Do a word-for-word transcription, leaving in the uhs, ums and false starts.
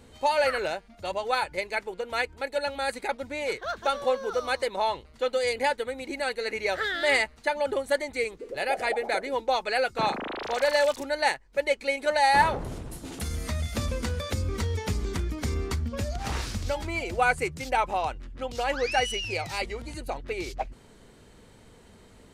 เพราะอะไรนั่นเหรอก็เพราะว่าเทรนด์การปลูกต้นไม้มันกำลังมาสิครับคุณพี่บางคนปลูกต้นไม้เต็มห้องจนตัวเองแทบจะไม่มีที่นอนกันเลยทีเดียวแม่ช่างลงทุนซะจริงๆและถ้าใครเป็นแบบที่ผมบอกไปแล้วล่ะก็บอกได้เลยว่าคุณนั่นแหละเป็นเด็กกรีนเขาแล้วน้องมี่วาสิทธิ์จินดาพรหนุ่มน้อยหัวใจสีเขียวอายุยี่สิบสองปี